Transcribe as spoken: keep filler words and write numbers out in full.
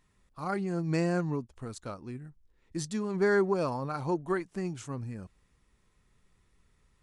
"Our young man," wrote the Prescott leader, "is doing very well, and I hope great things from him."